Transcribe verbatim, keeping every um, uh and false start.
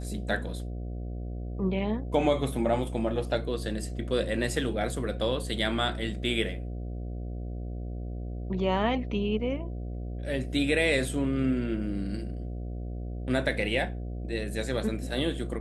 sí, tacos. Ya. Yeah. ¿Cómo acostumbramos comer los tacos en ese tipo de, en ese lugar, sobre todo? Se llama El Tigre. Ya, yeah, El Tigre. El Tigre es un una taquería desde hace bastantes años. Yo creo